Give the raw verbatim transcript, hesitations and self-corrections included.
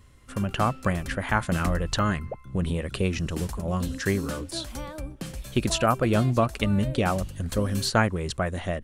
from a top branch for half an hour at a time when he had occasion to look along the tree roads. He could stop a young buck in mid-gallop and throw him sideways by the head.